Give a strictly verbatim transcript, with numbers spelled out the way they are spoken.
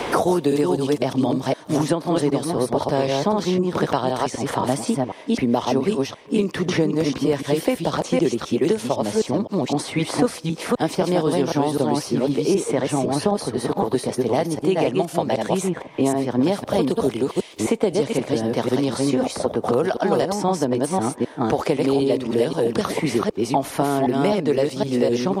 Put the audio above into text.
Gros de Véronique Vermembre. Vous entendrez dans ce reportage Sandrine, préparatrice en pharmacie, puis Marjorie, une toute jeune pompière qui fait partie de l'équipe de formation. Ensuite, Sophie, infirmière aux urgences dans le civil et sergent au centre de secours de Castellane, est également formatrice et infirmière protocole, c'est-à-dire qu'elle peut intervenir sur protocole en l'absence d'un médecin pour calmer la douleur ou perfuser. Enfin, le maire de la ville, Jean